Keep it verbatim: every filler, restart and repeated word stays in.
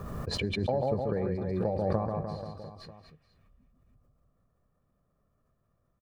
The scriptures also praise false prophets.